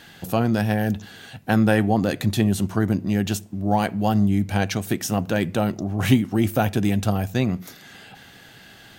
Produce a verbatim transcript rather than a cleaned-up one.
phone they had, and they want that continuous improvement. You know, just write one new patch or fix an update. Don't re- refactor the entire thing.